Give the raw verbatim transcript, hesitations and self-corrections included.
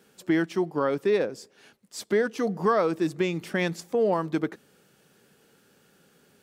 spiritual growth is. Spiritual growth is being transformed to become